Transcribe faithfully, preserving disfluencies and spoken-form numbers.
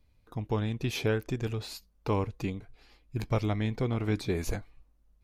Componenti scelti dello Storting, il parlamento norvegese.